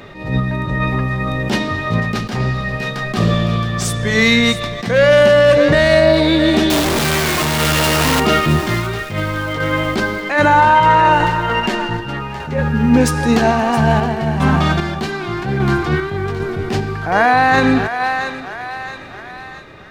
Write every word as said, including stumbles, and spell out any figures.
Speak her name, and I get misty eyed, and